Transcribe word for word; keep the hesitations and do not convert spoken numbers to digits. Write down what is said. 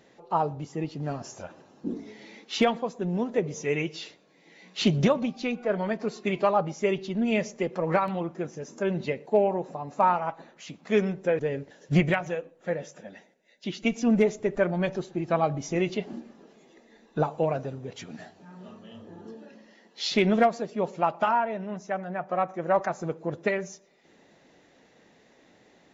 al bisericii noastre. Și am fost în multe biserici și de obicei termometrul spiritual al bisericii nu este programul când se strânge corul, fanfara și cântă, de, vibrează ferestrele. Și știți unde este termometrul spiritual al bisericii? La ora de rugăciune. Amen. Și nu vreau să fiu o flatare, nu înseamnă neapărat că vreau ca să vă curtez.